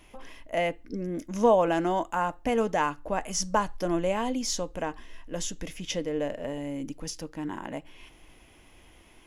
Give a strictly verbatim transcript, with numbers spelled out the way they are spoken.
eh, volano a pelo d'acqua e sbattono le ali sopra la superficie del, eh, di questo canale.